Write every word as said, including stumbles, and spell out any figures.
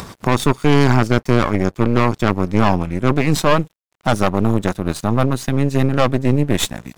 پاسخ حضرت آیت الله جوادی آملی را به این سوال از زبان حجت الاسلام و المسلمین زین العابدینی بشنوید.